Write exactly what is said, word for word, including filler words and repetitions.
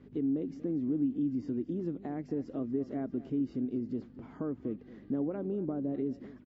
it makes things really easy. So the ease of access of this application is just perfect. Now, what I mean by that is